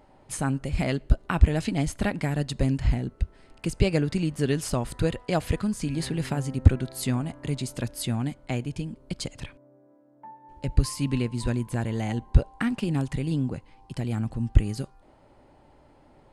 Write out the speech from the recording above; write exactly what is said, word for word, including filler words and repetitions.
Sante Help apre la finestra GarageBand Help, che spiega l'utilizzo del software e offre consigli sulle fasi di produzione, registrazione, editing, eccetera. È possibile visualizzare l'help anche in altre lingue, italiano compreso,